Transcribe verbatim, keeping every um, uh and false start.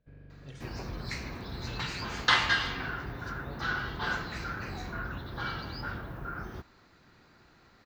Elle fait quoi?